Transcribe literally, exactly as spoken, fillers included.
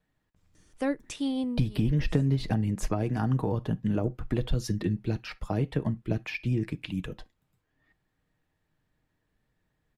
Die gegenständig an den Zweigen angeordneten Laubblätter sind in Blattspreite und Blattstiel gegliedert.